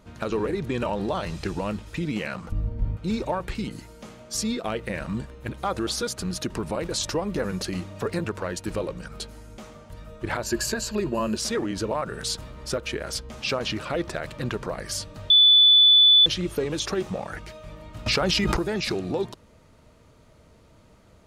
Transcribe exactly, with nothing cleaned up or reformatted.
has already been online to run P D M, E R P, C I M, and other systems to provide a strong guarantee for enterprise development. It has successfully won a series of honors, such as Shaanxi High-Tech Enterprise, Shaanxi Famous Trademark, Shaanxi Provincial Local